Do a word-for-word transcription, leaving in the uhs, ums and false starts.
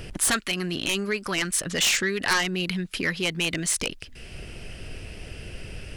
But something in the angry glance of the shrewd eye made him fear he had made a mistake.